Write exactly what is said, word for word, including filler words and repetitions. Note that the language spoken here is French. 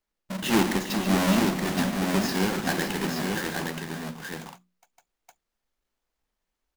Gio Castiglioni devient professeur à l'Académie Brera.